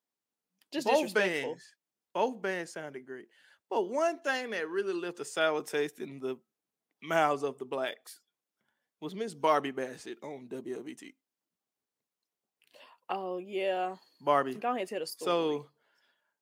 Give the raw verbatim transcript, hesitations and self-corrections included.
Just both disrespectful. Bands, both bands sounded great. But one thing that really left a sour taste in the mouths of the blacks was Miss Barbie Bassett on W L B T. Oh, yeah. Barbie. Go ahead and tell the story. So,